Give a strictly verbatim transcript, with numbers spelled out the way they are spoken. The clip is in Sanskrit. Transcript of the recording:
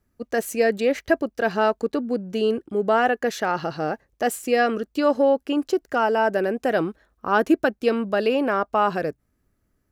तस्य ज्येष्ठपुत्रः कुतुबुद्दीन् मुबारकशाहः तस्य मृत्योः किञ्चित्कालादनन्तरम् आधिपत्यं बलेनापाहरत्।